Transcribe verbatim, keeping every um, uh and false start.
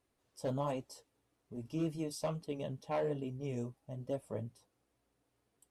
Tonight, we give you something entirely new and different.